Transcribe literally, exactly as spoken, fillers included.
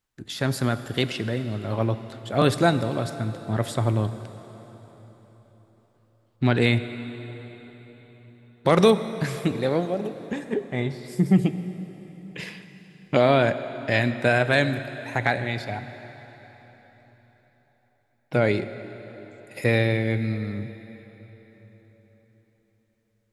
الشمس ما بتغيبش باين ولا غلط؟ مش أو ايسلندا، ولا ايسلندا، ما اعرفش صح ولا غلط. امال ايه؟ برضو اليابان برضو. ماشي. اه، انت فاهم بتضحك على ماشي يا عم. طيب. أم...